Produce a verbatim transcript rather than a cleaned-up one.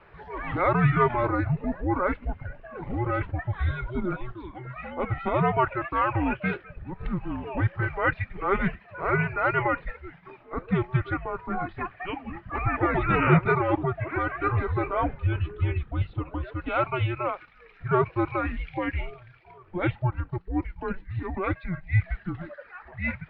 ಯಾರು ಮಾರ ಊರ ಆಯ್ತು ಊರ ಆಯ್ತು ಅದು ಸಾಲ ಮಾಡ್ಕೊಳ್ತಾಡು ಅಷ್ಟೇ ವೈಫೈ ಮಾಡಿಸಿದ್ವಿ ನಾವೇ ನಾವೇ ನಾನೇ ಮಾಡಿಸಿದ್ವಿ ಅದಕ್ಕೆ ಅಬ್ಜೆಕ್ಷನ್ ಮಾಡ್ತಾ ಇದ್ದೀವಿ ನಾವು ಕೇಳಿ ಕೇಳಿ ಬಯಸ್ಕೊಂಡು ಬಯಸ್ಕೊಂಡು ಯಾರನ್ನ ಏನೋ ಇರೋದನ್ನ ಈಗ ಮಾಡಿ ವಾಯ್ಸ್ ಕೊಟ್ಟಿರ್ತ ಫೋನ್ ಇದು ಮಾಡಿ ಅವ್ರು ಆಚೆ ನೀರು ಬಿರ್ತದೆ ನೀರು